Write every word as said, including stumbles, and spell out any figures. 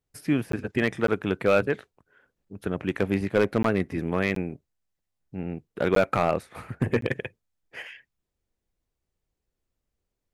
Si usted ya tiene claro que lo que va a hacer, usted no aplica física electromagnetismo en mm, algo de acabados.